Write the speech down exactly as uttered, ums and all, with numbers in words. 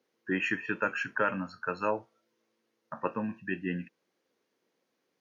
Ты еще все так шикарно заказал, а потом у тебя денег.